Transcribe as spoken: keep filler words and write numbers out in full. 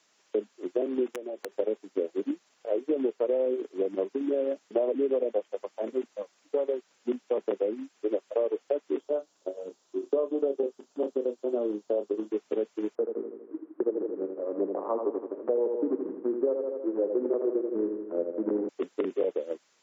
زن میزنه به طرف جاهلی ایه مقرر و مردم نالی برای باشتفخانه داره این ساتدایی به قرار رسد بشه دا بوده در قسمت رسانه و انتار برای دسترک بسر من حاضر دا وقتی بسیار بسیار بسیار بسیار